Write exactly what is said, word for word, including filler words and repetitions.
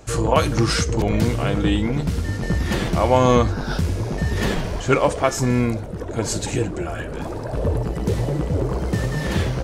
Freudensprung einlegen. Aber schön aufpassen, konzentriert bleiben.